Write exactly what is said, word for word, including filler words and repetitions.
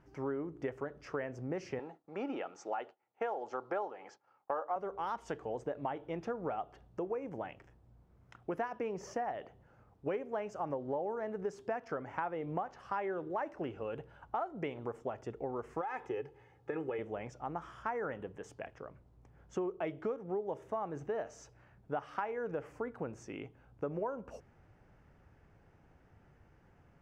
through different transmission mediums like hills or buildings or other obstacles that might interrupt the wavelength. With that being said, wavelengths on the lower end of the spectrum have a much higher likelihood of being reflected or refracted than wavelengths on the higher end of the spectrum. So a good rule of thumb is this: the higher the frequency, the more important